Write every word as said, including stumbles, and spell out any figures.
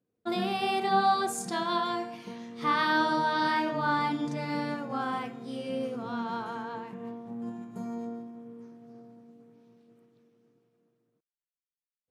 Little star, how I wonder what you are.